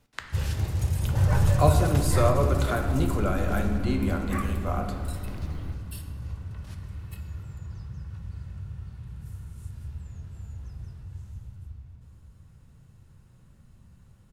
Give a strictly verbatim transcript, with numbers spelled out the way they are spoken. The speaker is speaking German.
Auf seinem Server betreibt Nikolai einen Debian-Derivat.